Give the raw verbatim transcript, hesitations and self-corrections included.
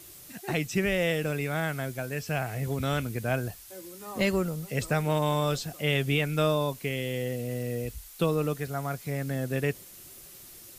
Aitziber Oliván, alcaldesa, Egunon, ¿qué tal? Egunon. Estamos eh, viendo que todo lo que es la margen eh, derecha